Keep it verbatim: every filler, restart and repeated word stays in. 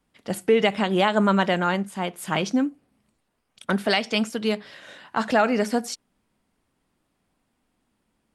das Bild der Karrieremama der neuen Zeit zeichne. Und vielleicht denkst du dir, ach Claudi, das hört sich